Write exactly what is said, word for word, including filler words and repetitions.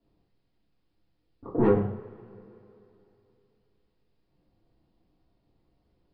A cuore.